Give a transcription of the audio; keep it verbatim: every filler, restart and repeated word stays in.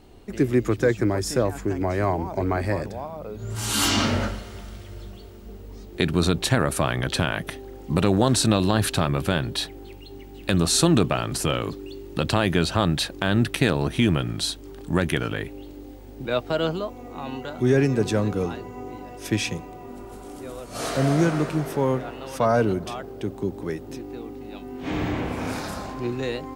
Actively protecting myself with my arm on my head. It was a terrifying attack, but a once-in-a-lifetime event. In the Sundarbans, though, the tigers hunt and kill humans regularly. We are in the jungle, fishing, and we are looking for firewood to cook with.